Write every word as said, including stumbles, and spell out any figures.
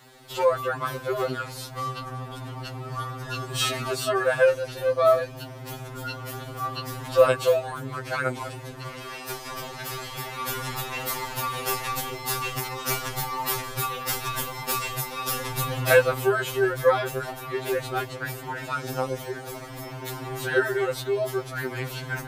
Georgia might doing this. She just sort of hesitant about it. So I told her what kind of money. As a first year driver, you can expect to make forty-five dollars a year. So you're going to school for three weeks, you're going to